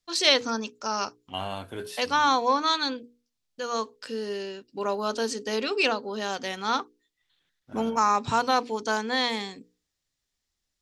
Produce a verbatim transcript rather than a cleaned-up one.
도시에 가니까 아, 그렇지. 내가 원하는 내가 그 뭐라고 해야 되지? 내륙이라고 해야 되나? 아, 뭔가 바다보다는